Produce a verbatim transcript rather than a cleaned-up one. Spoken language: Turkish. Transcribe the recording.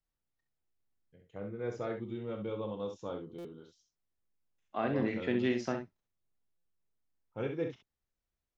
Yani kendine saygı duymayan bir adama nasıl saygı duyabilirsin? Aynen, Adam ilk önce kendini... insan Hani bir de